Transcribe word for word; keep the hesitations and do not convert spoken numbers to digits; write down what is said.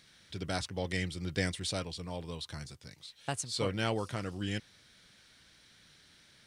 to the basketball games and the dance recitals and all of those kinds of things. That's important. So now we're kind of re